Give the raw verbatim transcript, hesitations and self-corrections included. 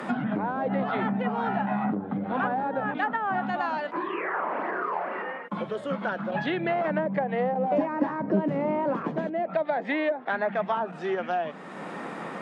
Ah, entendi. Segunda. Mamaiada. Ah, tá da hora, tá da hora. Eu tô surtado. De meia na canela. Meia na canela. Caneca vazia. Caneca vazia, velho.